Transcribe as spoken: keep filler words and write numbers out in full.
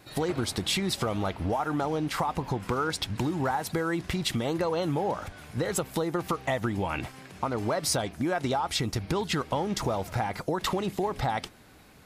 Flavors to choose from like watermelon, tropical burst, blue raspberry, peach mango, and more. There's a flavor for everyone. On their website, you have the option to build your own twelve pack or twenty-four pack